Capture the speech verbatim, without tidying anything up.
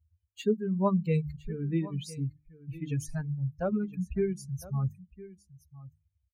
Children won't gain computer literacy if you just hand them tablet computers and smartphones.